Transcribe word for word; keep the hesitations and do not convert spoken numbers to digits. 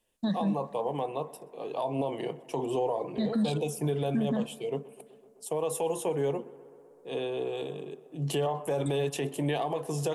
Hı hı. Anlat babam anlat. Anlamıyor. Çok zor Hı anlıyor. hı. Ben de Hı sinirlenmeye hı. başlıyorum. Sonra soru soruyorum. Ee, cevap vermeye çekiniyor ama kızacak